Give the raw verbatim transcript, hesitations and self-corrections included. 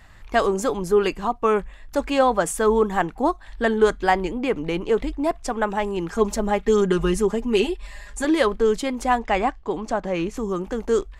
Theo ứng dụng du lịch Hopper, Tokyo và Seoul, Hàn Quốc lần lượt là những điểm đến yêu thích nhất trong năm hai nghìn không trăm hai mươi tư đối với du khách Mỹ. Dữ liệu từ chuyên trang Kayak cũng cho thấy xu hướng tương tự.